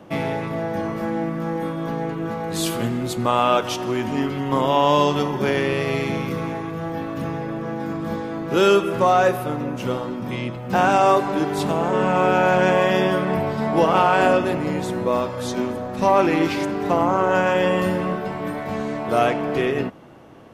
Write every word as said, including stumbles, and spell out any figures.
His friends marched with him all the way. The fife and drum beat out the time, while in his box of polished pine, like dead